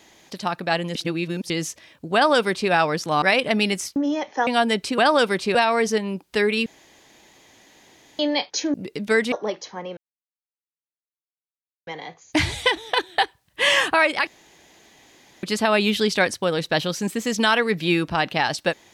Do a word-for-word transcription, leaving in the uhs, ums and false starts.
to talk about in this new Weebooms is well over two hours long, right? I mean, it's me, it felt on the two, well over two hours and thirty. In two, Virgin, like twenty minutes. All right. I, which is how I usually start Spoiler Special, since this is not a review podcast, but